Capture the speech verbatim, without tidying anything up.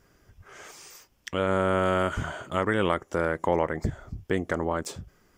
Uh, I really like the coloring, pink and white.